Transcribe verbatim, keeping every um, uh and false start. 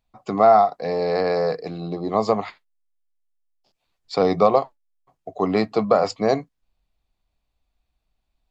مع آه، اللي بينظم الح- صيدلة وكلية طب أسنان